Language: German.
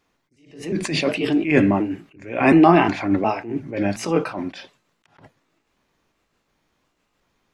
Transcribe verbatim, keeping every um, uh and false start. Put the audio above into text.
Sie besinnt sich auf ihren Ehemann und will einen Neuanfang wagen, wenn er zurückkommt.